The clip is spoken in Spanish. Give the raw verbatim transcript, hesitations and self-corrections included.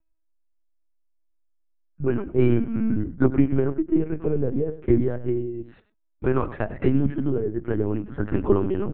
Bueno, eh, lo primero que te recomendaría es que viajes, bueno, acá hay muchos lugares de playa bonitos acá en Colombia, ¿no?